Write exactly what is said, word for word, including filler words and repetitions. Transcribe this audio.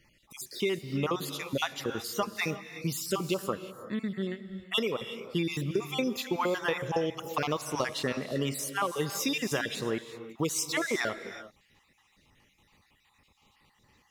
this kid knows too much or something. He's so different. Mm-hmm. Anyway, he's moving to where they hold the final selection, and he, smell, he sees, actually, Wisteria.